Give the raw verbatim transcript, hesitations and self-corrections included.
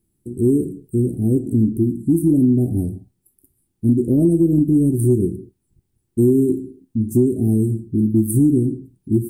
A, A ith entry is lambda I, and the all other entries are zero. A, J I will be zero if